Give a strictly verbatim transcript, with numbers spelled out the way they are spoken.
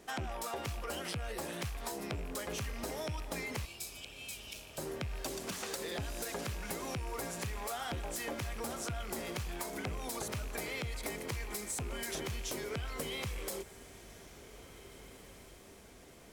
воображая, ну почему ты не... Я так люблю раздевать тебя глазами, люблю смотреть, как ты танцуешь вечерами.